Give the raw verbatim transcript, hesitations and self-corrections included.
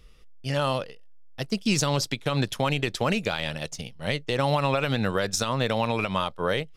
you know, I think he's almost become the twenty to twenty guy on that team, right? They don't want to let him in the red zone. They don't want to let him operate.